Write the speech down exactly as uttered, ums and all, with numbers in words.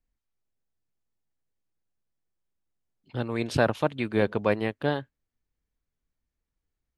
Nganuin server juga kebanyakan